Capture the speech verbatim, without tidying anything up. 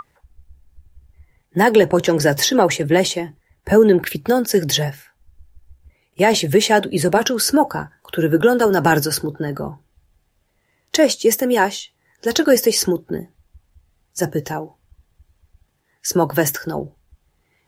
Nagle pociąg zatrzymał się w lesie, pełnym kwitnących drzew. Jaś wysiadł i zobaczył smoka, który wyglądał na bardzo smutnego. — Cześć, jestem Jaś. Dlaczego jesteś smutny? — zapytał. Smok westchnął.